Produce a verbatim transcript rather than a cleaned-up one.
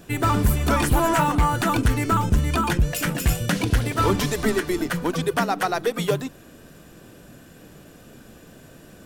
Ojú de bele bele, ojú de bala bala, baby, you're the